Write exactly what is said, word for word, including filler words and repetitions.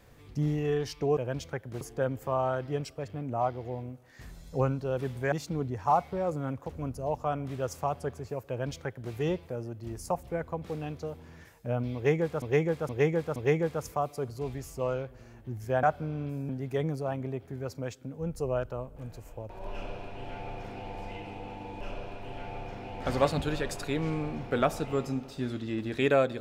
die Stoß-, der Rennstrecke, Dämpfer, die entsprechenden Lagerungen. Und äh, wir bewerten nicht nur die Hardware, sondern gucken uns auch an, wie das Fahrzeug sich auf der Rennstrecke bewegt, also die Softwarekomponente. Ähm, regelt, das, regelt, das, regelt, das, regelt das Fahrzeug so, wie es soll, werden die Gänge so eingelegt, wie wir es möchten und so weiter und so fort. Also was natürlich extrem belastet wird, sind hier so die, die Räder, die